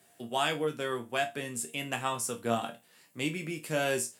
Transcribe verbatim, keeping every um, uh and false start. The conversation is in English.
Why were there weapons in the house of God? Maybe because